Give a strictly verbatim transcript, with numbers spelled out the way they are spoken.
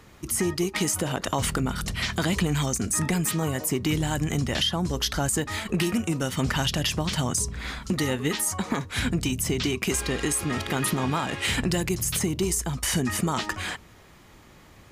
Die C D-Kiste hat aufgemacht. Recklinghausen's ganz neuer C D-Laden in der Schaumburgstraße gegenüber vom Karstadt Sporthaus. Der Witz? Die C D-Kiste ist nicht ganz normal. Da gibt's C Ds ab fünf Mark.